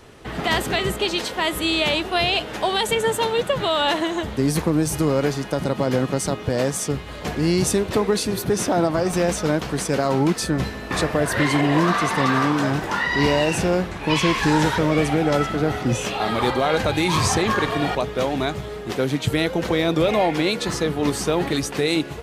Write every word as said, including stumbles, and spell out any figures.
Das coisas que a gente fazia e foi uma sensação muito boa. Desde o começo do ano a gente tá trabalhando com essa peça e sempre tem um gostinho especial, ainda mais essa, né? Por ser a última. A gente já participou de muitas também, né? E essa, com certeza, foi uma das melhores que eu já fiz. A Maria Eduarda tá desde sempre aqui no Platão, né? Então a gente vem acompanhando anualmente essa evolução que eles têm.